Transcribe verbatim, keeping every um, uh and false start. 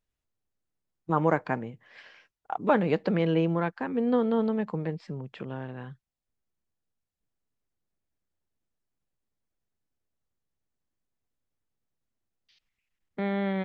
Ah, Murakami. Ah, bueno, yo también leí Murakami. No, no, no me convence mucho, la verdad.